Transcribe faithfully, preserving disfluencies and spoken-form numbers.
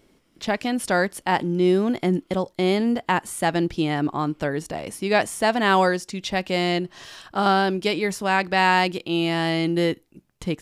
Check-in starts at noon and it'll end at seven p m on Thursday. So you got seven hours to check in, um, get your swag bag, and take